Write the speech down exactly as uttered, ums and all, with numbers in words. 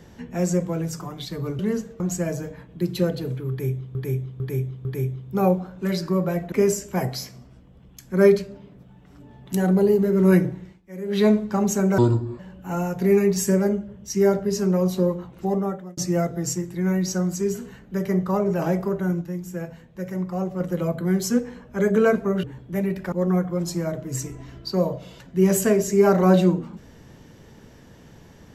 as a police constable comes as a discharge of duty. duty, duty, duty. Now let's go back to case facts. Right? Normally you may be knowing a revision comes under uh, three ninety-seven C R P C and also four oh one C R P C. three ninety-seven says they can call the High Court and things, uh, they can call for the documents, uh, regular provision, then it comes four oh one C R P C. So the S I C R Raju